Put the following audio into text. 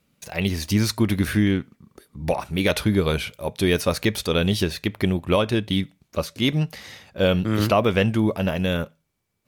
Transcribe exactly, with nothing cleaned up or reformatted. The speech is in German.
eigentlich ist dieses gute Gefühl, boah, mega trügerisch, ob du jetzt was gibst oder nicht. Es gibt genug Leute, die was geben. Ähm, mhm. Ich glaube, wenn du an eine